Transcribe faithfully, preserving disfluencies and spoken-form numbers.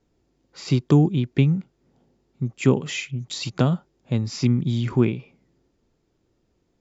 Sitoh Yih Pin George Sita and Sim Yi Hui